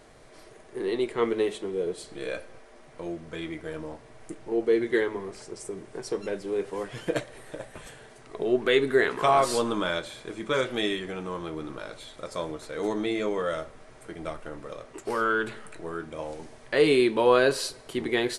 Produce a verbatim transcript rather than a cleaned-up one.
And any combination of those. Yeah. Old baby grandma. Old baby grandmas. That's the that's what bed's really for. Old baby grandmas. Cog won the match. If you play with me, you're gonna normally win the match. That's all I'm gonna say. Or me, or uh, freaking Doctor Umbrella. Word. Word dog. Hey boys, keep it gangsta.